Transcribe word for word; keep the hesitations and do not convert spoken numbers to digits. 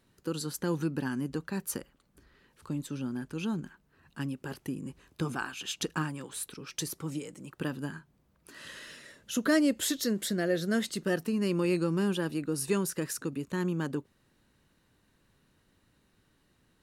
Doktor został wybrany do K C. W końcu żona to żona, a nie partyjny towarzysz, czy anioł stróż, czy spowiednik, prawda? Szukanie przyczyn przynależności partyjnej mojego męża w jego związkach z kobietami ma do